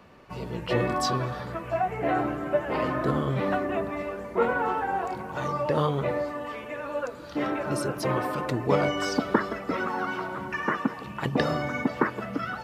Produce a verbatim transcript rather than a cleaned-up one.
Ever dreamt to? I don't. I don't. Listen to my fucking words. I don't.